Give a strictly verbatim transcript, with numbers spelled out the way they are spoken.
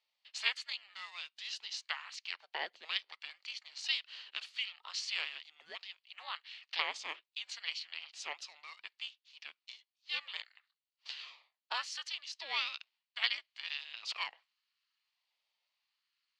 Satsningen med Disney Starship på baggrund af, hvordan Disney har set, at film og serier i Norden, i Norden klarer sig internationalt, samtidig med, at de hitter i hjemlandet. Og så til en historie, der er lidt øh, skov.